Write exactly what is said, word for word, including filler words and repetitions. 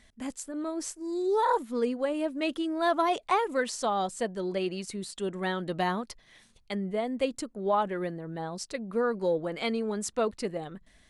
"That's the most lovely way of making love I ever saw," said the ladies who stood round about. And then they took water in their mouths to gurgle when anyone spoke to them.